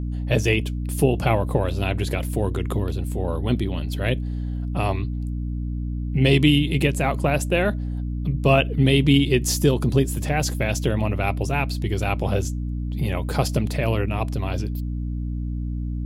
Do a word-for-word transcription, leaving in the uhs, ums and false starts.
has eight full power cores, and I've just got four good cores and four wimpy ones, right? Um, maybe it gets outclassed there, but maybe it still completes the task faster in one of Apple's apps because Apple has, you know, custom tailored and optimized it